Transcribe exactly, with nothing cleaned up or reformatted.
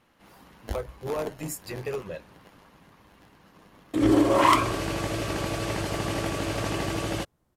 But who are these gentlemen?